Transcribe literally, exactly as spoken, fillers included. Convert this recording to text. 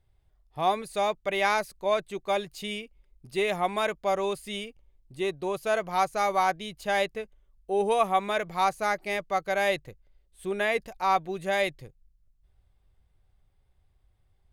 हमसभ प्रयास कऽ चुकल छी जे हमर पड़ोसी, जे दोसर भाषावादी छथि ओहो हमर भाषाकेँ पकड़थि, सुनथि आ बुझथि।